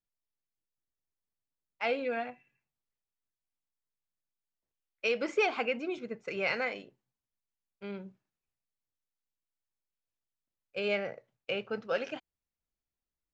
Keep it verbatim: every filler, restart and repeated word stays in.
ايوه. إيه بصي الحاجات دي مش بتتس يعني انا. امم. إيه. إيه كنت بقولك.